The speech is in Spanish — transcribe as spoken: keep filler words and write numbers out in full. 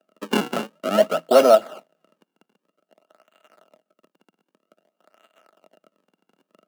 ¿No te acuerdas?